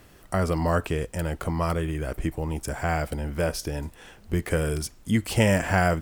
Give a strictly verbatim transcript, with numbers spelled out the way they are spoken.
as a market and a commodity that people need to have and invest in, because you can't have